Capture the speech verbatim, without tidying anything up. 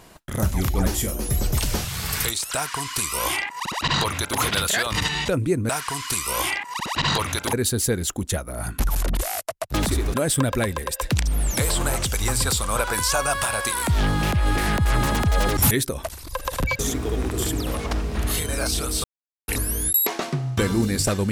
Radio Conexión está contigo, porque tu generación también está contigo, porque tú mereces ser escuchada. No es una playlist, es una experiencia sonora pensada para ti. ¿Listo? Generación. De lunes a domingo.